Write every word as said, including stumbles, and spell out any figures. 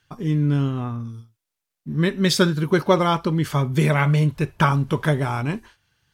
in uh, me- messa dentro quel quadrato mi fa veramente tanto cagare.